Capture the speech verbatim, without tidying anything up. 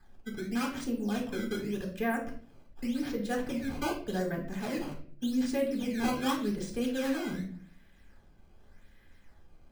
Asking Michael to be a jerk, you suggested you hoped that I rent the house, and you said you did not want me to stay here alone.